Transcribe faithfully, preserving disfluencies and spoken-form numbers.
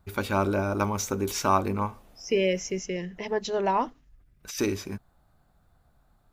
faceva la, la mostra del sale, no? Sì, sì, sì. Hai mangiato là? Sì, sì.